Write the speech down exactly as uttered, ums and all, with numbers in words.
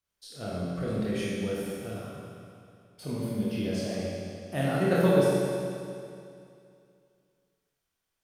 um, presentation with um, someone from the G S A, and I think the focus